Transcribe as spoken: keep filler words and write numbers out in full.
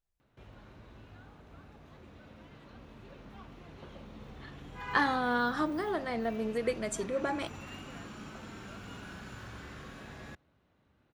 À, hông nhá, lần này là mình dự định là chỉ đưa ba mẹ.